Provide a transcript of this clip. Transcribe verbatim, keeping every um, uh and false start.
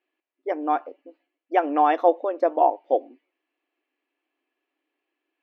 อย่างน้อยอย่างน้อยเขาควรจะบอกผม